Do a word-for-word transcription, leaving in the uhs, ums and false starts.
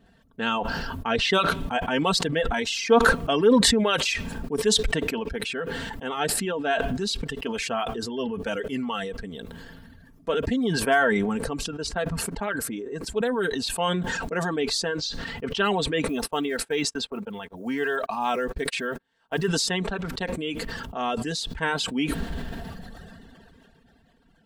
Now, I shook, I, I must admit, I shook a little too much with this particular picture, and I feel that this particular shot is a little bit better, in my opinion. But opinions vary when it comes to this type of photography. It's whatever is fun, whatever makes sense. If John was making a funnier face, this would have been like a weirder, odder picture. I did the same type of technique uh, this past week.